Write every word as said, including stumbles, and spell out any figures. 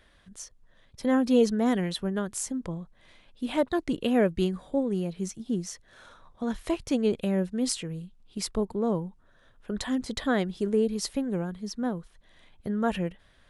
Thénardier's manners were not simple. He had not the air of being wholly at his ease. While affecting an air of mystery, he spoke low. From time to time he laid his finger on his mouth, and muttered,